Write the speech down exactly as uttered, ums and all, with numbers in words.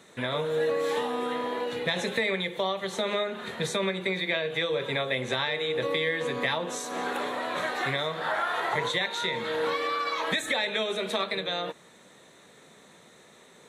You know? That's the thing, when you fall for someone, there's so many things you gotta deal with, you know, the anxiety, the fears, the doubts, you know? Rejection. This guy knows I'm talking about.